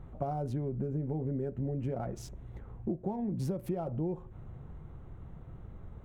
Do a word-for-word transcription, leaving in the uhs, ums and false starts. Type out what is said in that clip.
paz e o desenvolvimento mundiais. O quão desafiador